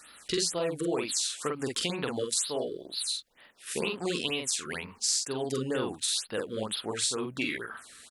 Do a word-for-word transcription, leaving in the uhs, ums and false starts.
'Tis thy voice from the kingdom of souls, faintly answering still the notes that once were so dear.